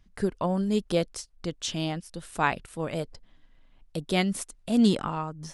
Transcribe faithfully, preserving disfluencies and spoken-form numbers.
could only get the chance to fight for it against any odds.